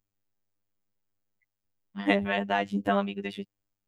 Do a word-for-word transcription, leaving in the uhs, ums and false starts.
É verdade. Então, amigo, deixa eu